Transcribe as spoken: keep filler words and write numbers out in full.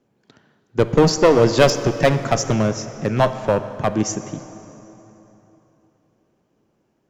The poster was just to thank customers and not for publicity.